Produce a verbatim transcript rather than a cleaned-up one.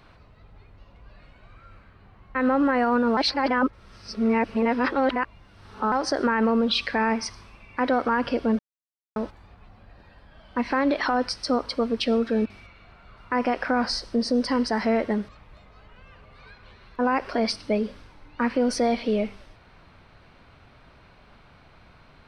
I'm on my own and watch that down. You never know that. Or else at my mum and she cries. I don't like it when out. I find it hard to talk to other children. I get cross and sometimes I hurt them. I like place to be. I feel safe here.